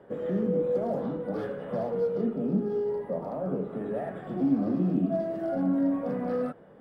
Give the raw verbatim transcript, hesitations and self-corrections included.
The seed is sown where salt is sinking, the harvest is apt to be weeds.